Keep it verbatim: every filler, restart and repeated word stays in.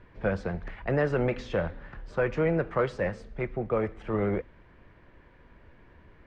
person, and there's a mixture. So during the process, people go through